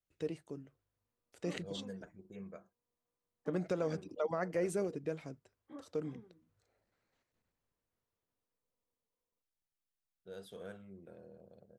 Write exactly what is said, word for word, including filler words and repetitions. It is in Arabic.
التاريخ كله، في تاريخ يعني هو من البشرية. الناحيتين بقى. طب انت لو هت... حلو لو معاك ده. جايزة وهتديها لحد، تختار مين؟ ده سؤال آه،